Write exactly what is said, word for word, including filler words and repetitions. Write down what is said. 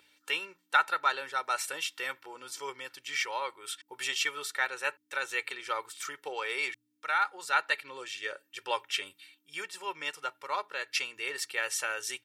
tem, tá trabalhando já há bastante tempo no desenvolvimento de jogos. O objetivo dos caras é trazer aqueles jogos triplo A para usar a tecnologia de blockchain. E o desenvolvimento da própria chain deles, que é essa Z